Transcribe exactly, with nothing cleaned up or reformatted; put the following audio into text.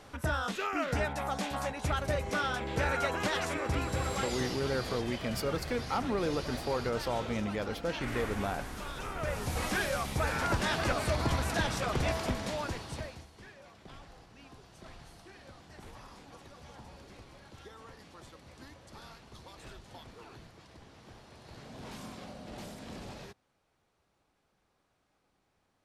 Time. Be damned if I lose and they try to take mine. Gotta get cash. But we, we're there for a weekend, so it's good. I'm really looking forward to us all being together, especially David Ladd.